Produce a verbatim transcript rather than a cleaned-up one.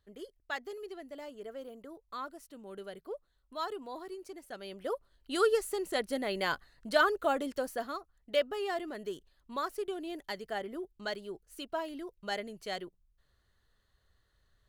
నుండి పద్దెనిమిది వందల ఇరవై రెండు ఆగస్టు మూడు వరకు, వారు మోహరించిన సమయంలో యూఎస్ఎన్ సర్జన్ అయిన జాన్ కాడిల్తో సహా డబ్బై ఆరు మంది మాసిడోనియన్ అధికారులు మరియు సిపాయిలు మరణించారు.